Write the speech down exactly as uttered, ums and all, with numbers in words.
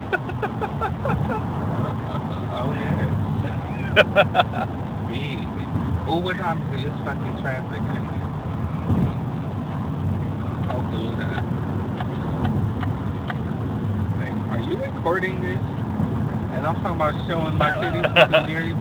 Oh yeah. Big. Oh, what time is it? It's fucking traffic. Oh, good. Like, are you recording this? And I'm talking about showing my titties to the